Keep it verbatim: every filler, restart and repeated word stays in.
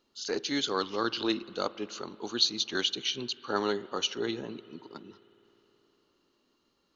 Statutes are largely adopted from overseas jurisdictions, primarily Australia and England.